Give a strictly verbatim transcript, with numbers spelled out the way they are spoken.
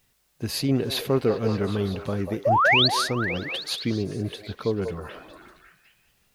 The scene is further undermined by the intense sunlight streaming into the corridor.